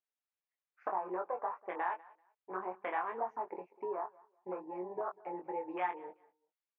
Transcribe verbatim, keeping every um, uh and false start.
Fray Lope Castelar nos esperaba en la sacristía leyendo el breviario.